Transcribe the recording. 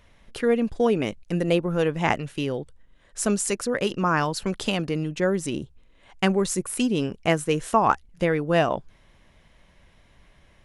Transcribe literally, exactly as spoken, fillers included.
secured employment in the neighborhood of Haddonfield, some six or eight miles from Camden, New Jersey, and were succeeding, as they thought, very well.